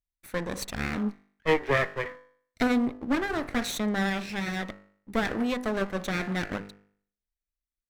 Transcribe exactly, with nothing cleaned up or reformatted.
for this job. Exactly. And one other question that I had that we at the Local Job Network